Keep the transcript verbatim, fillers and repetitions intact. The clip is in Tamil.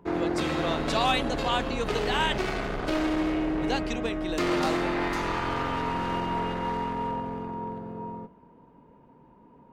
Join the party of the dad. இதான் கிருபையின் கீழ இருக்கிற ஆள்.